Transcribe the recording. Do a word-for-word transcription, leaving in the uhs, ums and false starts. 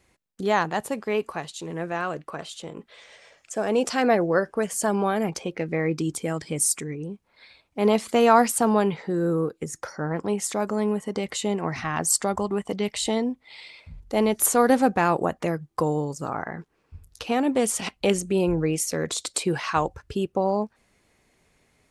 Yeah, that's a great question and a valid question. So, anytime I work with someone, I take a very detailed history. And if they are someone who is currently struggling with addiction or has struggled with addiction, then it's sort of about what their goals are. Cannabis h- is being researched to help people